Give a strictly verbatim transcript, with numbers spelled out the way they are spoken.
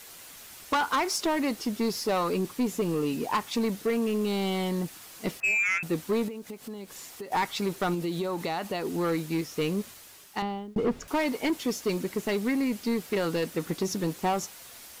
Well, I've started to do so increasingly, actually bringing in the breathing techniques actually from the yoga that we're using. And it's quite interesting because I really do feel that the participant tells